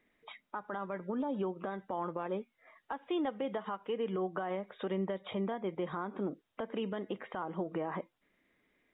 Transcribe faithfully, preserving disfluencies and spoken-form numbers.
ਆਪਣਾ ਵਡਮੁੱਲਾ ਯੋਗਦਾਨ ਪਾਉਣ ਵਾਲੇ अस्सी नब्बे दहाके ਦੇ ਲੋਕ ਗਾਇਕ ਸੁਰਿੰਦਰ ਛਿੰਦਾ ਦੇ ਦੇਹਾਂਤ ਨੂੰ ਤਕਰੀਬਨ ਇੱਕ ਸਾਲ ਹੋ ਗਿਆ ਹੈ।